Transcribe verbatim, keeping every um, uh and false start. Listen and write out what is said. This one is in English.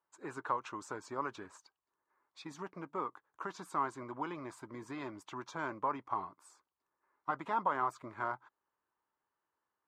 is a cultural sociologist. She's written a book criticising the willingness of museums to return body parts. I began by asking her,